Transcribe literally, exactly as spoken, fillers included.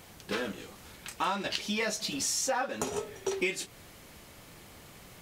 Damn you. On the P S T seven, it's